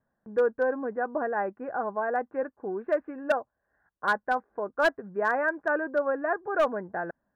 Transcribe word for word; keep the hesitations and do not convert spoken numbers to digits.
दोतोर म्हज्या भलायकी अहवालाचेर खूश आशिल्लो. आतां फकत व्यायाम चालू दवरल्यार पुरो म्हणटालो.